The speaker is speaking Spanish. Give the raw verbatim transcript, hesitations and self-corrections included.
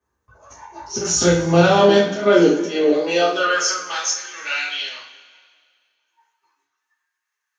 Es extremadamente radioactivo, un millón de veces más que el uranio.